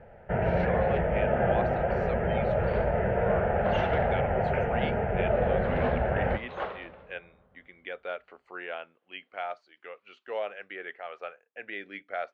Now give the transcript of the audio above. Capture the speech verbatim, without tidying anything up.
Charlotte and Boston southeastern. Pacific, that was free, and those are on the free feed, and you can get that for free on League Pass. So you go, just go on N B A dot com. It's on N B A League Pass